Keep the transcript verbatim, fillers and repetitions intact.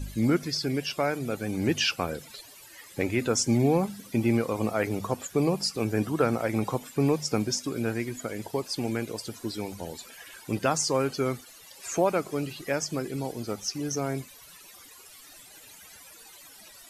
möglichst viel mitschreiben, weil wenn ihr mitschreibt, dann geht das nur, indem ihr euren eigenen Kopf benutzt. Und wenn du deinen eigenen Kopf benutzt, dann bist du in der Regel für einen kurzen Moment aus der Fusion raus. Und das sollte vordergründig erstmal immer unser Ziel sein.